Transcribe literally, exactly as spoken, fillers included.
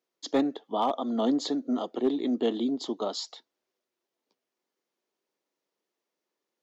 Band war am neunzehnten April in Berlin zu Gast.